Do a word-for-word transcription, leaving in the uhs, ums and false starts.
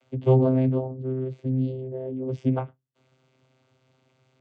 周围的就是虚拟的游戏吧。